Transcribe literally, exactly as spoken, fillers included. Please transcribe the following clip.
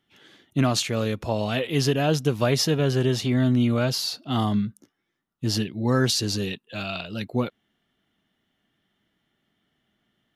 in Australia, Paul. Is it as divisive as it is here in the U S? Um, is it worse? Is it uh, like what?